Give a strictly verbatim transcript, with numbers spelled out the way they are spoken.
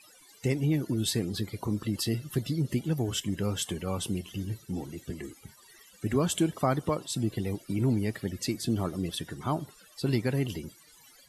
Den her udsendelse kan kun blive til, fordi en del af vores lyttere støtter os med et lille månedligt beløb. Vil du også støtte Kvartibold, så vi kan lave endnu mere kvalitetsindhold om F C København, så ligger der et link